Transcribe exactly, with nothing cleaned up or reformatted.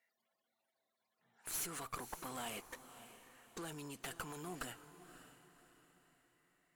Все вокруг пылает, пламени так много.